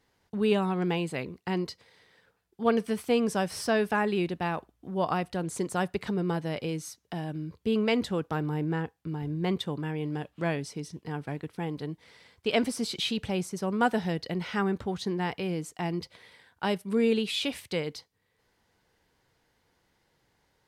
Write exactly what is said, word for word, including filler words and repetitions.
we are amazing. And one of the things I've so valued about what I've done since I've become a mother is um, being mentored by my ma- my mentor, Marion Mo- Rose, who's now a very good friend, and the emphasis that she places on motherhood and how important that is. And I've really shifted